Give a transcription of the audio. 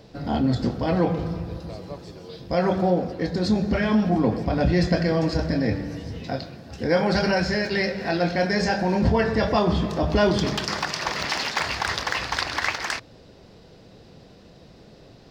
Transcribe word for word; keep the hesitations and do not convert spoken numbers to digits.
A nuestro párroco. Párroco, esto es un preámbulo para la fiesta que vamos a tener. Queremos agradecerle a la alcaldesa con un fuerte aplauso. aplauso.